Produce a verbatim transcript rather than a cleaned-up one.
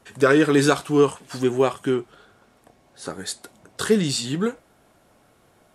Derrière les artworks, vous pouvez voir que ça reste très lisible.